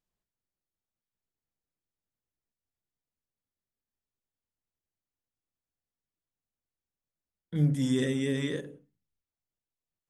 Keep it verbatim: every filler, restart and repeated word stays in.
Iya, iya, iya.